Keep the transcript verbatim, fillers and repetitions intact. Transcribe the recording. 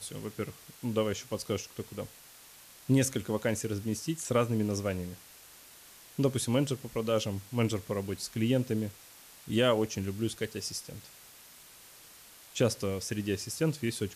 Все, во-первых, ну давай еще подскажешь, кто куда. Несколько вакансий разместить с разными названиями. Ну, допустим, менеджер по продажам, менеджер по работе с клиентами. Я очень люблю искать ассистентов. Часто среди ассистентов есть очень